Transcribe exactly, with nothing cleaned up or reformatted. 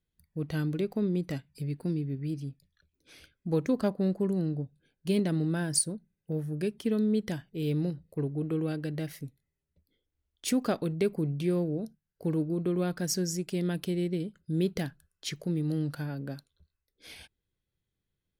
otambuleko mita ebikumi bibiri. Bw'otuuka ku nkulungo genda mu maaso ovuge kilomita emu ku luguudo lwa Gaddafi. Kyuka odde ku ddyowo ku luguudo lwa Kasozi k'e Makerere mita kikumi mu nkaaga.